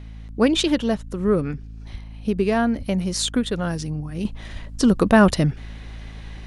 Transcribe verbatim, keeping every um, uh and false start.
When she had left the room, he began in his scrutinizing way to look about him.